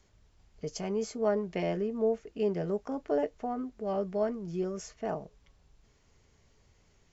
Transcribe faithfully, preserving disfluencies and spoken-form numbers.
the Chinese yuan barely moved in the local platform while bond yields fell